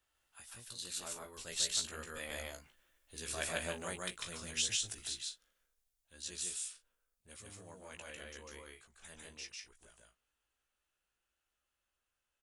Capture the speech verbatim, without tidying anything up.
I felt as if I were placed under a ban, as if I had no right to claim their sympathies, as if nevermore might I enjoy companionship with them.